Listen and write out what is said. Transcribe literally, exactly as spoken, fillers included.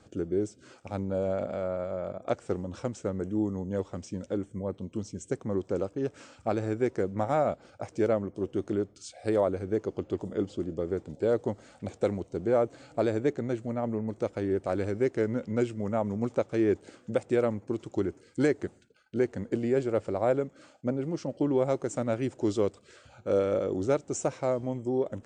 لباس. عندنا أكثر من خمسة مليون ومئة وخمسين ألف مواطن تونسي استكملوا التلقيح. على هذاك مع احترام البروتوكولات الصحية، وعلى هذاك قلت لكم البسوا البافات نتاعكم، نحترموا التباعد. على هذاك نجموا نعملوا الملتقيات، على هذاك نجموا نعملوا ملتقيات باحترام البروتوكولات. لكن لكن اللي يجرى في العالم ما نجموش نقولوا هكا سنغيف كوزوتر. آه وزارة الصحة منذ أن